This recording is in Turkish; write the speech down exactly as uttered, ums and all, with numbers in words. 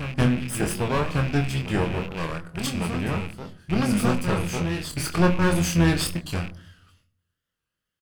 hem sesli olarak hem de video olarak açılabiliyor. Bunun güzel tarafı, biz Clubhouse'da şuna eriştik ya.